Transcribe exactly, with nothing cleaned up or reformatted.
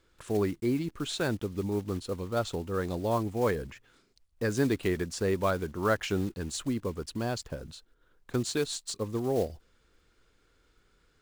fully eighty percent of the movements of a vessel during a long voyage, as indicated, say, by the direction and sweep of its mastheads, consists of the roll.